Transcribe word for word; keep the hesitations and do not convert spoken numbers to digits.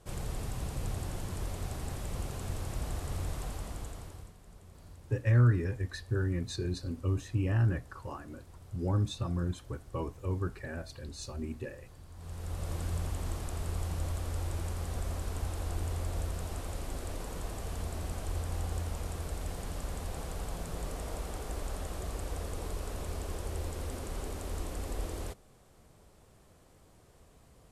The area experiences an oceanic climate, warm summers with both overcast and sunny day.